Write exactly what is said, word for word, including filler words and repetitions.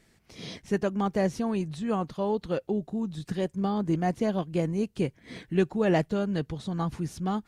Cette augmentation est due, entre autres, au coût du traitement des matières organiques, le coût à la tonne pour son enfouissement